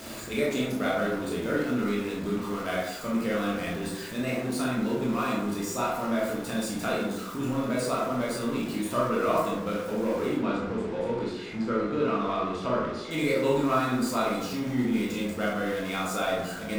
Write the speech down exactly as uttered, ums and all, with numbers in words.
They got James Bradbury, who was a very underrated and good quarterback from the Carolina Panthers. And they ended up signing Logan Ryan, who was a slot cornerback for the Tennessee Titans, who was one of the best slot cornerbacks in the league. He was targeted often, but overall rating-wise and Pro Football Focus, he's very good on a lot of those targets. You're going to get Logan Ryan in the slot against Junior. You're going to get James Bradbury on the outside against